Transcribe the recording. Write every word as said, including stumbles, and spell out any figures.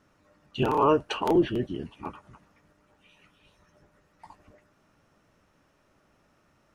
加超声检查。